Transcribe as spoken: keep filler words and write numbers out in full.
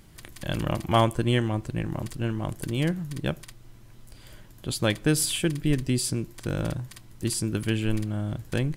And Mountaineer, Mountaineer, Mountaineer, Mountaineer. Yep. Just like this. Should be a decent, uh, decent division uh, thing.